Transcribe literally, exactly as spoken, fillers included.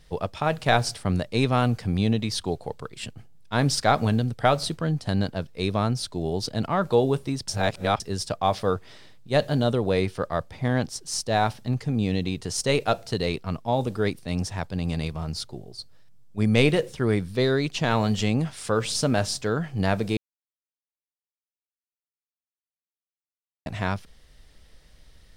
a podcast from the Avon Community School Corporation. I'm Scott Wyndham, the proud superintendent of Avon Schools, and our goal with these podcasts is to offer yet another way for our parents, staff, and community to stay up to date on all the great things happening in Avon Schools. We made it through a very challenging first semester, navigating half